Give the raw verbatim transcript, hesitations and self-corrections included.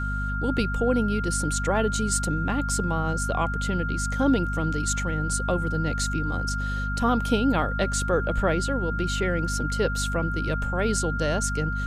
We'll be pointing you to some strategies to maximize the opportunities coming from these trends over the next few months. Tom King, our expert appraiser, will be sharing some tips from the appraisal desk, and